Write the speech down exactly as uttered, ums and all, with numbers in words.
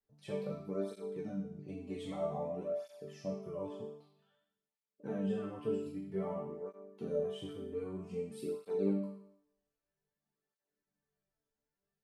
تشتت برازيل وكده بينجيج مع العمالة في الشرق الأوسط. جنرال موتورز دي بتبيع عربيات شيفروليه وجي ام سي وكاديلاك.